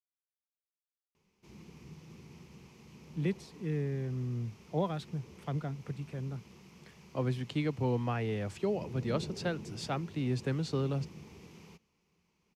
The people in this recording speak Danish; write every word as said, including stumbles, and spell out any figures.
lidt øh, overraskende fremgang på de kanter. Og hvis vi kigger på Mariager Fjord, hvor de også har talt samtlige stemmesedler,